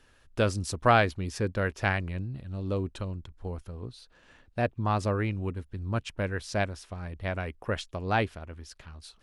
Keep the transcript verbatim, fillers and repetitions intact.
"Doesn't surprise me," said D'Artagnan in a low tone to Porthos. "That Mazarin would have been much better satisfied had I crushed the life out of his counsel."